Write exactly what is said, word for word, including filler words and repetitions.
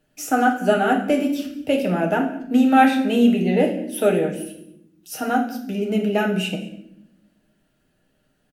Sanat, zanaat dedik. Peki madem mimar neyi bilir'i soruyoruz. Sanat bilinebilen bir şey.